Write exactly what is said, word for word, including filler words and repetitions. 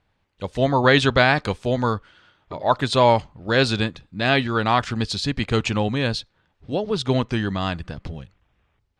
a former Razorback, a former Arkansas resident. Now you're in Oxford, Mississippi, coaching Ole Miss. What was going through your mind at that point?